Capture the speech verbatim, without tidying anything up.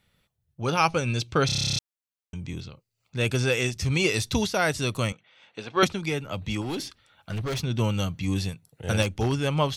what happened in this person abuser? Like, cause it, to me, it's two sides to the coin. It's the person who getting abused and the person who doing the abusing, yeah. and like both of them have